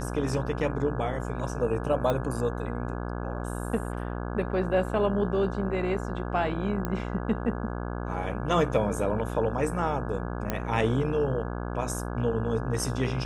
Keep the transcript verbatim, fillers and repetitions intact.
Disse que eles iam ter que abrir o bar. Eu falei, nossa, ainda dei trabalho pros outros ainda. Nossa. Depois dessa, ela mudou de endereço de país. Ai, não, então, mas ela não falou mais nada, né? Aí, no, no, no, nesse dia, a gente